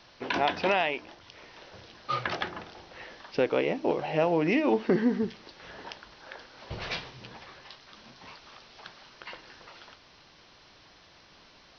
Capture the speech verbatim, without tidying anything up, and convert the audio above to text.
Not tonight. So I go, yeah, well, hell with you.